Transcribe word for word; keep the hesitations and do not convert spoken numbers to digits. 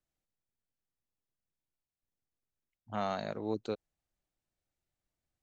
हाँ यार वो तो।